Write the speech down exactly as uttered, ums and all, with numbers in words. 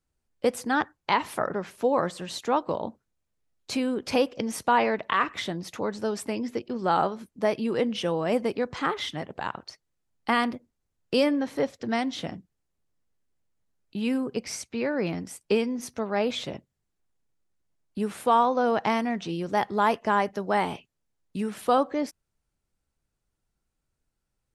It's not effort or force or struggle to take inspired actions towards those things that you love, that you enjoy, that you're passionate about. And in the fifth dimension, you experience inspiration. You follow energy. You let light guide the way. You focus